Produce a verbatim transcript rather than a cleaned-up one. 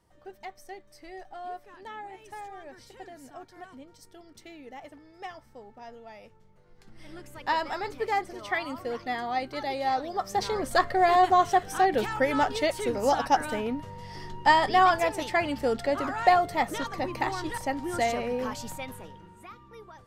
with episode two of Naruto Shippuden Ultimate Ninja Storm two. That is a mouthful, by the way. It looks like um, I'm meant to be going to the training field now. I did a uh, warm-up session with Sakura last episode. It was pretty much it, so there's a lot of cutscene. Uh, now I'm going to the training field to go do the bell test with Kakashi Sensei.